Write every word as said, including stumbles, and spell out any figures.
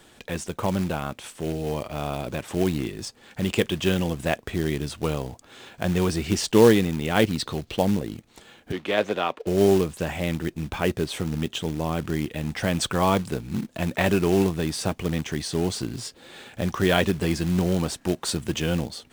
as the commandant for uh, about four years, and he kept a journal of that period as well. And there was a historian in the eighties called Plomley who gathered up all of the handwritten papers from the Mitchell Library and transcribed them and added all of these supplementary sources and created these enormous books of the journals.